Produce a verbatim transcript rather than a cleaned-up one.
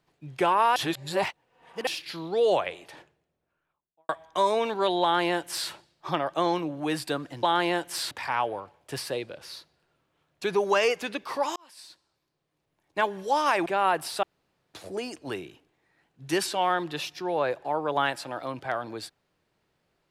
God has destroyed our own reliance on our own wisdom and reliance power to save us through the way, through the cross. Now, why God so completely disarm, destroy our reliance on our own power and wisdom?